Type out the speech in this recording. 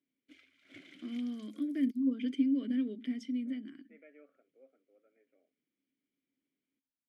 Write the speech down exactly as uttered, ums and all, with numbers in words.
哦，嗯，感觉我是听过，但是我不太确定在哪里。那边就有很多很多的那种